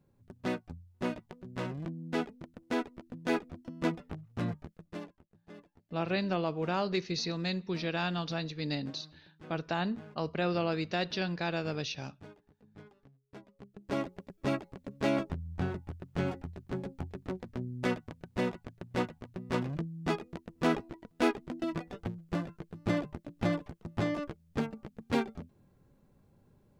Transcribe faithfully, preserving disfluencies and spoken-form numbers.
La renda laboral difícilment pujarà en els anys vinents; per tant, el preu de l'habitatge encara ha de baixar.